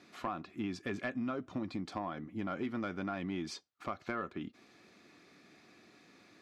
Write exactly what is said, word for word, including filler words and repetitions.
front is, is at no point in time, you know, even though the name is Fuck Therapy,